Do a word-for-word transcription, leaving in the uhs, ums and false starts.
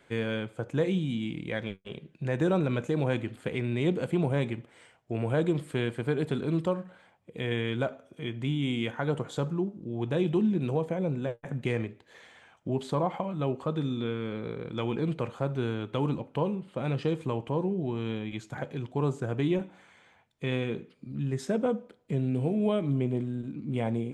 آه، فتلاقي يعني نادرا لما تلاقي مهاجم، فان يبقى في مهاجم ومهاجم في في فرقة الانتر، آه، لا دي حاجة تحسب له، وده يدل ان هو فعلا لاعب جامد. وبصراحة لو خد ال- لو الانتر خد دوري الابطال، فانا شايف لوتارو يستحق الكرة الذهبية، آه، لسبب ان هو من ال... يعني